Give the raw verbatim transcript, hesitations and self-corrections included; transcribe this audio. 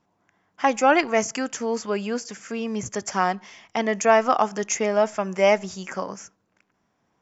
hydraulic rescue tools were used to free Mister Tan and the driver of the trailer from their vehicles